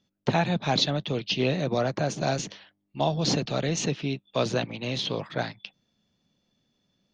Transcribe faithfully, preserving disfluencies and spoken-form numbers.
طرح پرچم ترکیه عبارت است از ماه و ستاره سفید با زمینه سرخ رنگ.